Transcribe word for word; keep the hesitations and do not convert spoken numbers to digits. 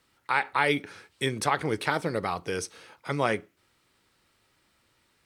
I, I, in talking with Catherine about this, I'm like,